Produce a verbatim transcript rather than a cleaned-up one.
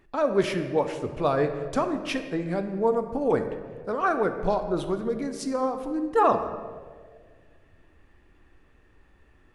I wish you'd watched the play. Tommy Chipley hadn't won a point, and I went partners with him against the Artful and Dumb.